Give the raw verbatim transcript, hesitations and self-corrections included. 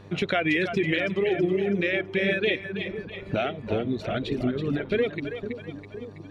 care este membru U N P R. Da? Domnul Stanciu este membru U N P R.